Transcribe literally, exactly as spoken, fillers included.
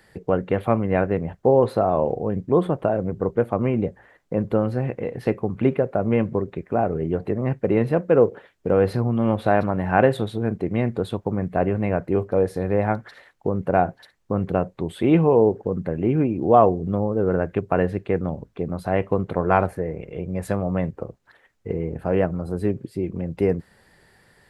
cualquier familiar de mi esposa o, o incluso hasta de mi propia familia. Entonces eh, se complica también porque, claro, ellos tienen experiencia, pero, pero a veces uno no sabe manejar eso, esos sentimientos, esos comentarios negativos que a veces dejan contra, contra tus hijos o contra el hijo y wow, no, de verdad que parece que no, que no sabe controlarse en ese momento. Eh, Fabián, no sé si, si me entiendes.